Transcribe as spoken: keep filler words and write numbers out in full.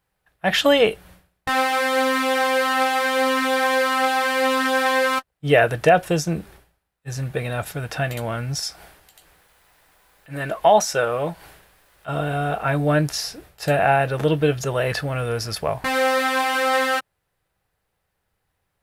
Actually, yeah, the depth isn't isn't big enough for the tiny ones. And then also, uh, I want to add a little bit of delay to one of those as well.